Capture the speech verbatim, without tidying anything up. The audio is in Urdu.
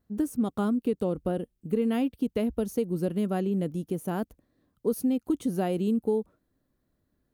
دس مقام کے طور پر گرینائٹ کی تہہ پر سے گزرنے والی ندی کے ساتھ اس نے کچھ زائرین کو